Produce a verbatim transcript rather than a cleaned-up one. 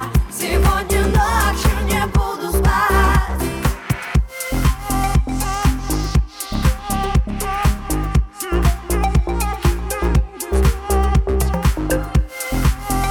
Сегодня ночью не буду спать.